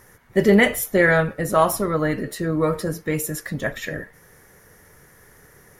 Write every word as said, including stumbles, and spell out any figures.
The Dinitz theorem is also related to Rota's basis conjecture.